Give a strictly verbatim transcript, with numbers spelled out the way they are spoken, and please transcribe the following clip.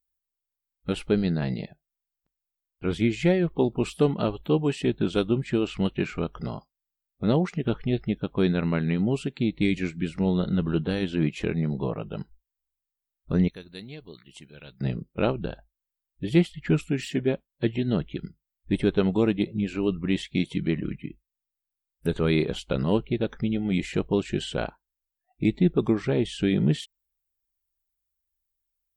Воспоминания. Разъезжаю в полупустом автобусе, и ты задумчиво смотришь в окно. В наушниках нет никакой нормальной музыки, и ты едешь безмолвно, наблюдая за вечерним городом. Он никогда не был для тебя родным, правда? Здесь ты чувствуешь себя одиноким, ведь в этом городе не живут близкие тебе люди. До твоей остановки как минимум еще полчаса, и ты, погружаясь в свои мысли,